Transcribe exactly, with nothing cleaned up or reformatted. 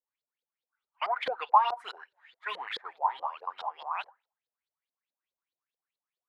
而这个八字正是王老要要拿的。